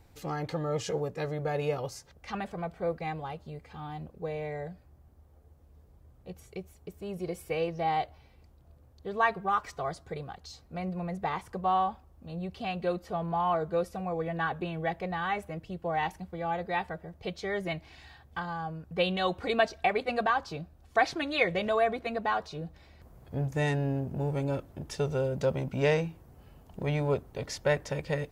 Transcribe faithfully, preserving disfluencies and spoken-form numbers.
flying commercial with everybody else. Coming from a program like UConn, where it's it's it's easy to say that they're like rock stars pretty much. Men's and women's basketball. I mean, you can't go to a mall or go somewhere where you're not being recognized and people are asking for your autograph or for pictures, and um, they know pretty much everything about you. Freshman year, they know everything about you. And then moving up to the W N B A, where you would expect to